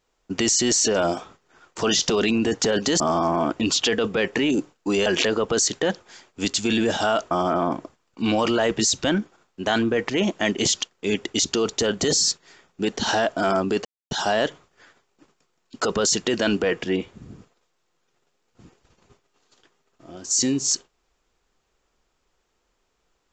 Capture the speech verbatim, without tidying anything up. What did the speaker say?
this is uh, for storing the charges. Uh, instead of battery we have ultra capacitor, which will have uh, more lifespan than battery, and it, it stores charges with high, uh, with higher capacity than battery. Uh, since